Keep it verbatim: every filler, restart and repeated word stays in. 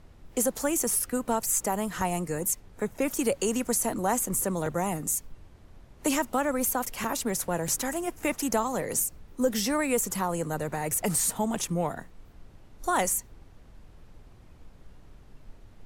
is a place to scoop up stunning high-end goods for fifty to eighty percent less than similar brands. They have buttery soft cashmere sweaters starting at fifty dollars, luxurious Italian leather bags, and so much more. Plus,